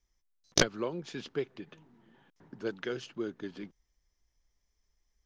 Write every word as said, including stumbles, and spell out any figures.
have long suspected that ghost workers